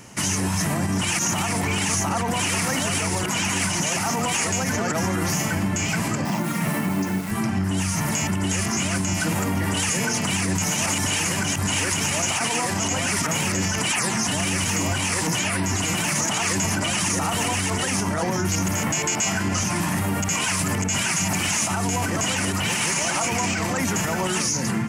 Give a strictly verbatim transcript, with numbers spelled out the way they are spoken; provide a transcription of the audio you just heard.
Saddle up the laser pillars. Saddle up the laser pillars. Saddle up the laser pillars. Saddle up the laser pillars.